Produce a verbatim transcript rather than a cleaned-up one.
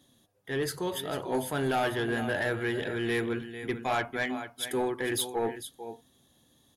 Telescopes are often larger than the average available department store telescope.